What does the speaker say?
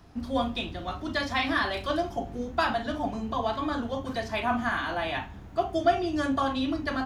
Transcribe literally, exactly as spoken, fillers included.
ทวงเก่งจังวะกูจะใช้หาอะไรก็เรื่องของกูป่ะมันเรื่องของมึงป่ะวะต้องมารู้ว่ากูจะใช้ทำหาอะไรอ่ะก็กูไม่มีเงินตอนนี้มึงจะมา